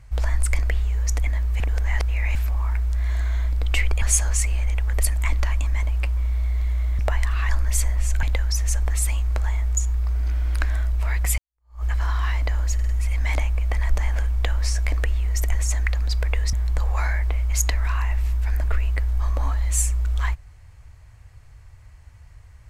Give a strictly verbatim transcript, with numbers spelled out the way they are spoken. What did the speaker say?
Plants can be used in a vitulatory form to treat associated with an antiemetic by high illnesses or doses of the same plants. For example, if a high dose is emetic, then a dilute dose can be used as symptoms produced. The word is derived from the Greek homois, like.